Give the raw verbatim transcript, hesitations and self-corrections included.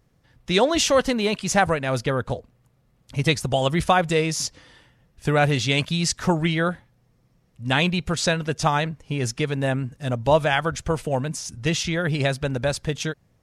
The only sure thing the Yankees have right now is Gerrit Cole. He takes the ball every five days. Throughout his Yankees career, ninety percent of the time, he has given them an above-average performance. This year, he has been the best pitcher